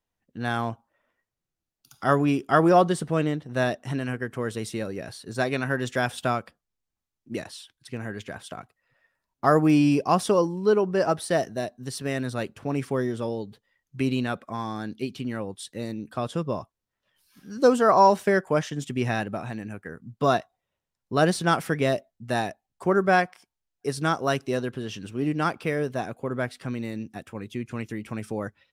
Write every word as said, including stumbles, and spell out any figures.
Now, are we are we all disappointed that Hendon Hooker tore his A C L? Yes. Is that going to hurt his draft stock? Yes, it's going to hurt his draft stock. Are we also a little bit upset that this man is like twenty-four years old, beating up on eighteen-year-olds in college football? Those are all fair questions to be had about Hendon Hooker. But let us not forget that quarterback is not like the other positions. We do not care that a quarterback's coming in at twenty-two, twenty-three, twenty-four.